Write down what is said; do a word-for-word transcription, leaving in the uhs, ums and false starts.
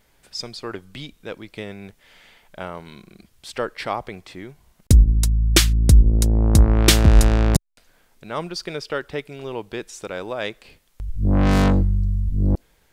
some sort of beat that we can um, start chopping to. And now I'm just going to start taking little bits that I like